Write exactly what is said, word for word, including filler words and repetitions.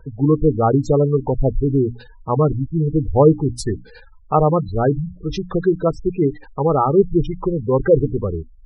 গুলোতে গাড়ি চালানোর কথা ভেবে আমার রীতিমতো ভয় করছে, আর আমার ড্রাইভিং প্রশিক্ষকের কাছ থেকে আমার আরও প্রশিক্ষণের দরকার হতে পারে।